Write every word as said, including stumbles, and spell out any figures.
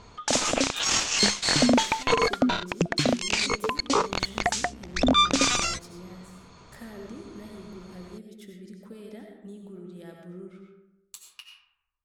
kandi n'ahaiguru hariyo ebicu birikwera n'iguru rya bururu.